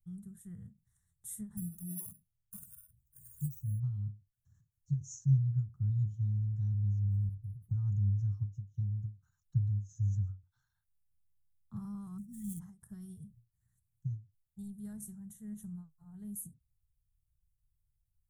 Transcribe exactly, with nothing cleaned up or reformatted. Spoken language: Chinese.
嗯，就是吃很多。还行吧，就吃一个隔一天应该没什么问题，不要连着好几天都顿顿吃是吧？哦，那也还可以。对，你比较喜欢吃什么类型？